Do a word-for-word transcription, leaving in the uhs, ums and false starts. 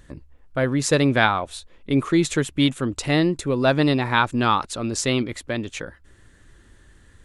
by resetting valves, increased her speed from ten to eleven and a half knots on the same expenditure.